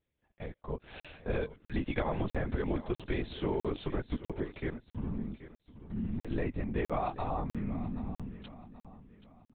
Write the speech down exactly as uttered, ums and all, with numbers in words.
ecco, eh, litigavamo sempre molto spesso, soprattutto perché mh, lei tendeva a,